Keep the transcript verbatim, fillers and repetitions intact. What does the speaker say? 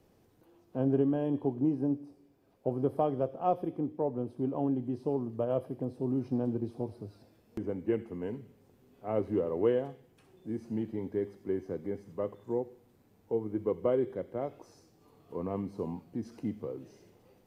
and remain cognizant of the fact that African problems will only be solved by African solutions and resources. Ladies and gentlemen, as you are aware, this meeting takes place against the backdrop of the barbaric attacks on AMISOM peacekeepers